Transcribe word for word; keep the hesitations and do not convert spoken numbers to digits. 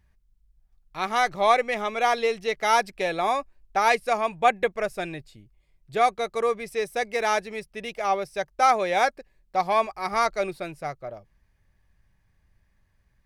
अहाँ घरमे हमरा लेल जे काज कयलहुँ ताहिसँ हम बड्ड प्रसन्न छी। जँ ककरो विशेषज्ञ राजमिस्त्रीक आवश्यकता होयत तऽ हम अहाँक अनुशंसा करब।